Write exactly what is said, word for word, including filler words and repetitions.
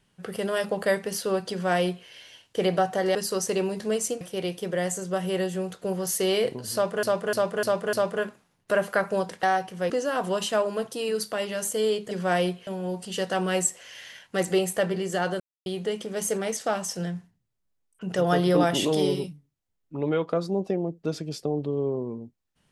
porque não é qualquer pessoa que vai querer batalhar. A pessoa seria muito mais simples querer quebrar essas barreiras junto com você, só pra, só pra, só pra, só pra, só pra, pra ficar com outro cara que vai ah, vou achar uma que os pais já aceitam, que vai, ou que já tá mais, mais bem estabilizada na vida, que vai ser mais fácil, né? Então ali eu acho que No, no meu caso, não tem muito dessa questão do,